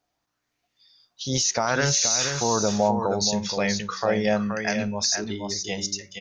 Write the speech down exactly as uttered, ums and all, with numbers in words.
His guidance for the Mongols inflamed Korean animosity against him.